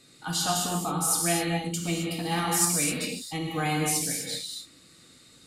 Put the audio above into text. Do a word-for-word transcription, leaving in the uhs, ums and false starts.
A shuttle bus ran between Canal Street and Grand Street.